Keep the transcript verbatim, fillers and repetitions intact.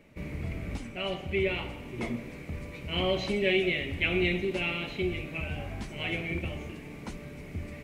然后是 B R， 然后新的一年，羊年祝大家新年快乐，然后永远保持。